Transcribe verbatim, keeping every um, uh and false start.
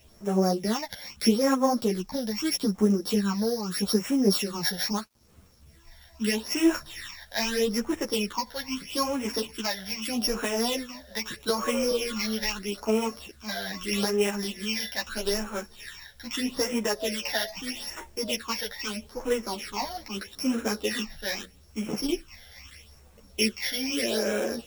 dans Wildern, qui réinvente le conte de fées. Est-ce que vous pouvez nous dire un mot sur ce film et sur ce choix? Bien sûr. Euh, du coup, c'était une proposition du Festival Vision du Réel d'explorer l'univers des contes euh, d'une manière ludique à travers euh, toute une série d'ateliers créatifs et des projections pour les enfants, donc ce qui nous intéresse euh, ici. Et puis, euh,